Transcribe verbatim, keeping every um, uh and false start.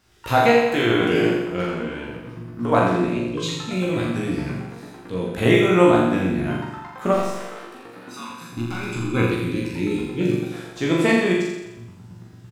바게트를 만드느니, 또 식빵으로 만드느냐, 또 베이글로 만드느냐, 그런 이 빵의 종류가 이렇게 굉장히 다양해졌고요. 지금 샌드위치